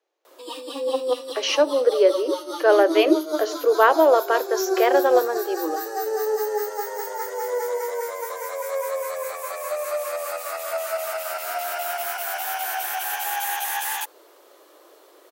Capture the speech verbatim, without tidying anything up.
Això voldria dir que la dent es trobava a la part esquerra de la mandíbula.